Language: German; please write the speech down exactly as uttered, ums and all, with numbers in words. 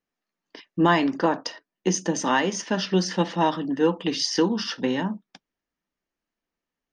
Mein Gott, ist das Reißverschlussverfahren wirklich so schwer?